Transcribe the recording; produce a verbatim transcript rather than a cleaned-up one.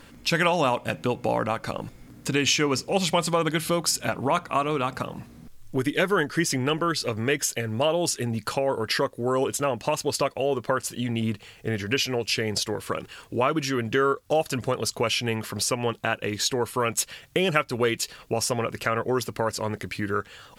Check it all out at built bar dot com. Today's show is also sponsored by the good folks at rock auto dot com. With the ever-increasing numbers of makes and models in the car or truck world, it's now impossible to stock all the parts that you need in a traditional chain storefront. Why would you endure often pointless questioning from someone at a storefront and have to wait while someone at the counter orders the parts on the computer?